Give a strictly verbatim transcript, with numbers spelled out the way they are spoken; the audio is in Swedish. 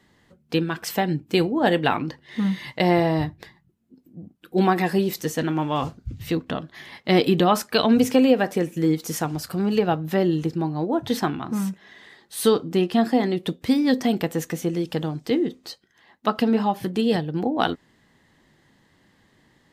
Det är max femtio år ibland. Mm. Eh, och man kanske gifte sig när man var fjorton. Eh, idag, ska, om vi ska leva ett helt liv tillsammans, så kommer vi leva väldigt många år tillsammans. Mm. Så det är kanske en utopi att tänka att det ska se likadant ut. Vad kan vi ha för delmål?